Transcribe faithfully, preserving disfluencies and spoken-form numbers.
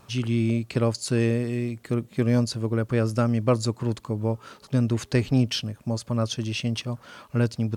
Jeździli kierowcy kierujący w ogóle pojazdami bardzo krótko, bo ze względów technicznych most ponad sześćdziesięcioletni